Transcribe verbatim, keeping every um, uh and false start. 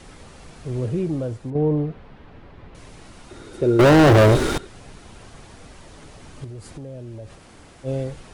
वही मज़मून चल रहा है जिसमें अल्लाह ने